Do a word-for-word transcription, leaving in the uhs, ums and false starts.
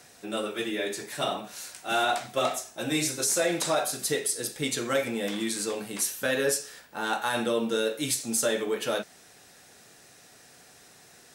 Another video to come, uh, but and these are the same types of tips as Peter Regnier uses on his fedders uh, and on the Eastern Sabre, which I